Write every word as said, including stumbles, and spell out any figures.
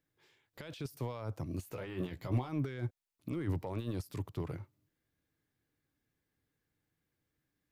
качество, там, настроение команды, ну и выполнение структуры.